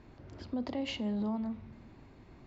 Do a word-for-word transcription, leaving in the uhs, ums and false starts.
смотрящая зона